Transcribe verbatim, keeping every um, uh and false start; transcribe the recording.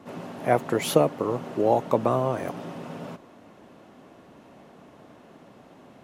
After supper walk a mile.